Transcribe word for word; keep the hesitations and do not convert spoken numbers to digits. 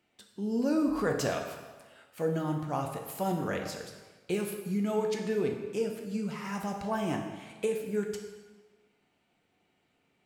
lucrative for nonprofit fundraisers. If you know what you're doing, if you have a plan, if you're t-